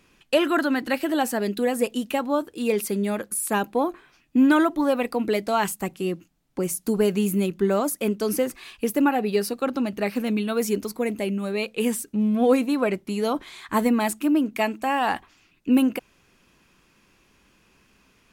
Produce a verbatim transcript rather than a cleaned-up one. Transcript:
El cortometraje de las aventuras de Ichabod y el señor Sapo no lo pude ver completo hasta que pues tuve Disney Plus. Entonces este maravilloso cortometraje de mil novecientos cuarenta y nueve es muy divertido. Además que me encanta, me encanta